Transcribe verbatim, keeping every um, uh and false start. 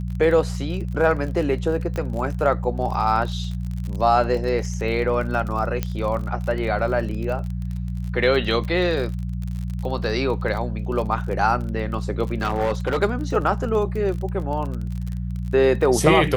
Pero sí, realmente el hecho de que te muestra cómo Ash va desde cero en la nueva región hasta llegar a la liga, creo yo que, como te digo, crea un vínculo más grande. No sé qué opinas vos. Creo que me mencionaste luego que Pokémon te, te gustaba. Sí,